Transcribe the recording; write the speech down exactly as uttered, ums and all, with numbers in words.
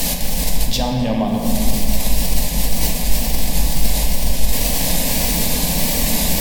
Can Yaman.